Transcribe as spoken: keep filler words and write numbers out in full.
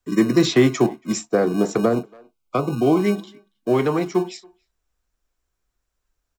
Bir de bir de şeyi çok isterdim. Mesela ben kanka bowling oynamayı çok istiyorum.